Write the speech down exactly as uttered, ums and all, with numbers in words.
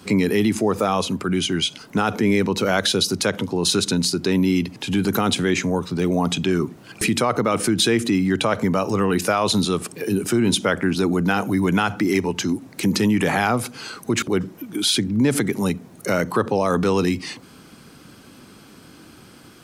Looking at eighty-four thousand producers not being able to access the technical assistance that they need to do the conservation work that they want to do. If you talk about food safety, you're talking about literally thousands of food inspectors that would not we would not be able to continue to have, which would significantly uh, cripple our ability